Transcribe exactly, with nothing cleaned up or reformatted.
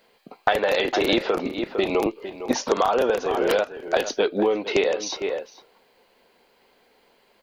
Eine L T E-Verbindung ist normalerweise höher als bei U M T S.